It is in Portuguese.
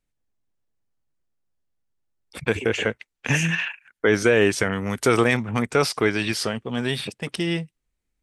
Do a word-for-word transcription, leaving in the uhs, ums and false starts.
Pois é, isso é muitas lembra muitas coisas de sonho, pelo menos a gente tem que